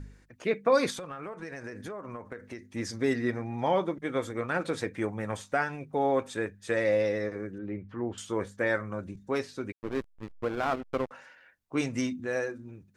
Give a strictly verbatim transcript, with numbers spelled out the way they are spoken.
Che poi sono all'ordine del giorno perché ti svegli in un modo piuttosto che un altro, sei più o meno stanco, c'è c'è l'influsso esterno di questo, di quello, di quell'altro. Quindi eh,